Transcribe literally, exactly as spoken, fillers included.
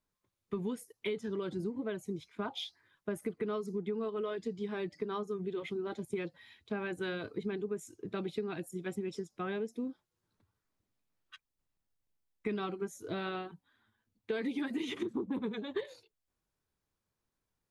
bewusst ältere Leute suche, weil das finde ich Quatsch. Weil es gibt genauso gut jüngere Leute, die halt genauso, wie du auch schon gesagt hast, die halt teilweise, ich meine, du bist, glaube ich, jünger als, ich weiß nicht, welches Baujahr bist du? Genau, du bist äh, deutlich jünger als ich.